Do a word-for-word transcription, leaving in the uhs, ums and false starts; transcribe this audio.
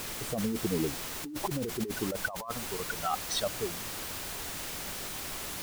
സമയത്തിനുള്ളിൽ തൂക്കുമരത്തിലേക്കുള്ള കവാടം തുറക്കുന്ന ശബ്ദവും